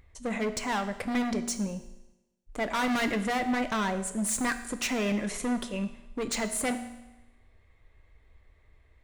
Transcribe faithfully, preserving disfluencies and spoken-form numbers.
to the hotel recommended to me, that I might avert my eyes and snap the train of thinking which had sent